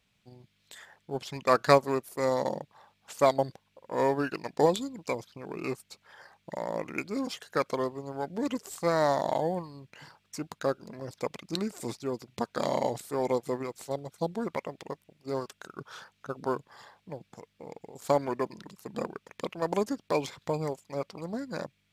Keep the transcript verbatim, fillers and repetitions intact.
м, в общем-то, оказывается, самым э, выгодным положением, потому что у него есть а, две девушки, которые за него борются, а он типа как не может определиться, ждет, пока все разовьется само собой, и потом просто делает как, как бы, ну, п- э, самый удобный для себя выбор. Поэтому обратите, пож- пожалуйста, на это внимание.